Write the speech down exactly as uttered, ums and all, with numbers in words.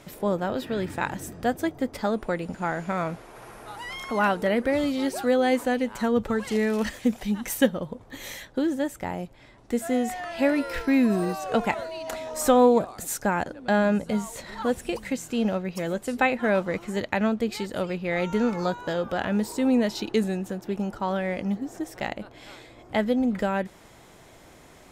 Whoa, that was really fast. That's like the teleporting car, huh? Wow, did I barely just realize that it teleports you? I think so. Who's this guy? This is Harry Cruz. Okay. So, Scott, um, is, let's get Christine over here. Let's invite her over, because I don't think she's over here. I didn't look, though, but I'm assuming that she isn't, since we can call her. And who's this guy? Evan God...